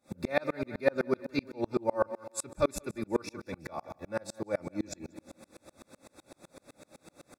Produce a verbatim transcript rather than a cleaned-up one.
gathering together with people who are supposed to be worshiping God. And that's the way I'm using it.